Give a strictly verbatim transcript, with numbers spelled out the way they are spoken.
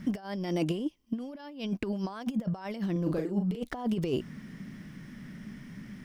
ಈಗ ನನಗೆ ನೂರ ಎಂಟು ಮಾಗಿದ ಬಾಳೆಹಣ್ಣುಗಳು ಬೇಕಾಗಿವೆ.